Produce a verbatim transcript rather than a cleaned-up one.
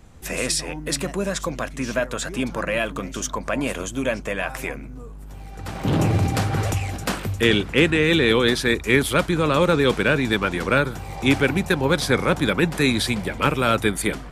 C S es que puedas compartir datos a tiempo real con tus compañeros durante la acción. El N L O S es rápido a la hora de operar y de maniobrar y permite moverse rápidamente y sin llamar la atención.